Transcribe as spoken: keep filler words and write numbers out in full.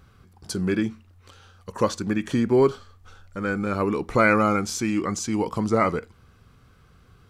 to MIDI across the MIDI keyboard, and then uh, have a little play around and see and see what comes out of it.